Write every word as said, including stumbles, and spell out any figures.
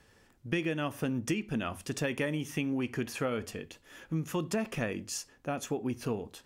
Big enough and deep enough to take anything we could throw at it. And for decades, that's what we thought.